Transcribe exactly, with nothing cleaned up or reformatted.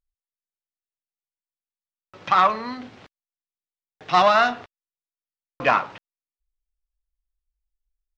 Pound, power, doubt.